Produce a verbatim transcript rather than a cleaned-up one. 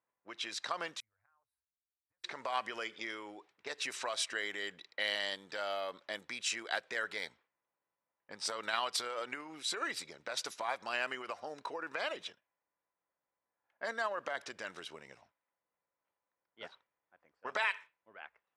which is come into your house, discombobulate you, get you frustrated, and um, and beat you at their game. And so now it's a, a new series again. Best of five, Miami with a home court advantage in it. And now we're back to Denver's winning at home. Yeah, I think so. We're back. We're back.